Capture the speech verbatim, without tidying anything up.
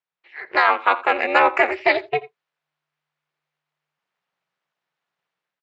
نعم حقًا إنه كذلك.